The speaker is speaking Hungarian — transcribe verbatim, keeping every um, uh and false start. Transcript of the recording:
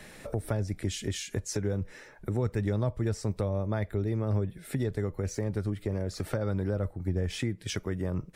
pofázik, és, és egyszerűen volt egy olyan nap, hogy azt mondta Michael Lehman, hogy figyeljetek, akkor ezt a jelentet úgy kéne először felvenni, hogy lerakunk ide egy sírt, és akkor egy ilyen